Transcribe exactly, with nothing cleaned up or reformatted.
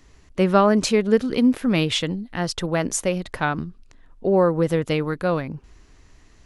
They volunteered little information as to whence they had come, or whither they were going.